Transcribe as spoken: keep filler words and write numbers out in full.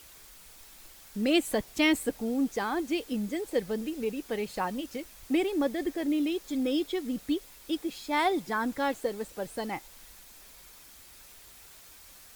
में सच्चैं सकून च आं जे इंजन सरबंधी मेरी परेशानी च मेरी मदद करने लेई चेन्नई च वीपी इक शैल जानकार सर्विस पर्सन ऐ।